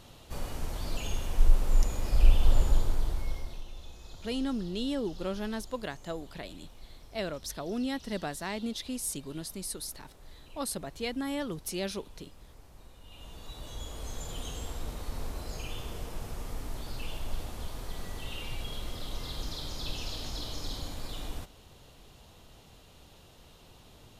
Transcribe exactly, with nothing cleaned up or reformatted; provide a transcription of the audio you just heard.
Plinom nije ugrožena zbog rata u Ukrajini. Europska unija treba zajednički sigurnosni sustav. Osoba tjedna je Lucija Žuti.